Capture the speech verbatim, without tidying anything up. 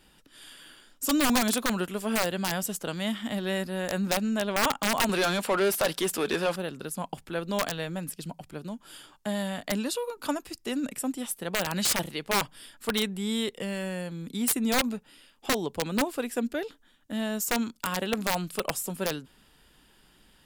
Så noen ganger så kommer du til å få høre meg og søstera mi, eller en venn, eller hva, og andre ganger får du sterke historier fra foreldre som har opplevd noe, eller mennesker som har opplevd noe. Eh, eller så kan jeg putte inn, ikke sant, gjester jeg bare er nysgjerrig på, fordi de eh, i sin jobb holder på med noe, for eksempel, eh, som er relevant for oss som foreldre.